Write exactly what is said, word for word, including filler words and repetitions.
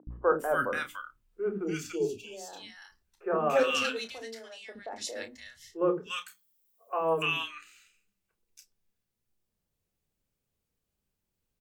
forever. Forever. This is, this is just... Yeah. God. Can, can we do the twenty-year retrospective? Look, Look um... um